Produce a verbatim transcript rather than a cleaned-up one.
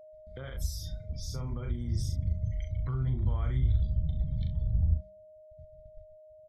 That's somebody's burning body.